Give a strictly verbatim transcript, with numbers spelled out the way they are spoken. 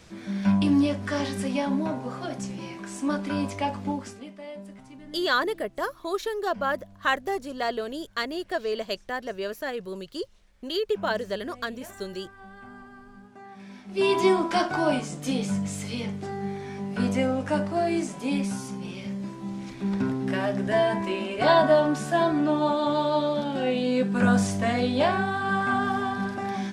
И мне кажется, я мог бы хоть век смотреть, как пух слетается к тебе. ఈ ఆనకట్ట హోషంగాబాద్, హర్దా జిల్లాలోని అనేక వేల హెక్టార్ల వ్యవసాయ భూమికి నీటిపారుదలను అందిస్తుంది. Видел, какой здесь свет, видел, какой здесь свет, когда ты рядом со мной, просто я.